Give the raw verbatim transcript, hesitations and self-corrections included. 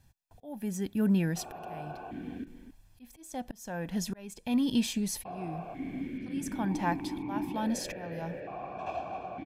or visit your nearest brigade. If this episode has raised any issues for you, please contact Lifeline Australia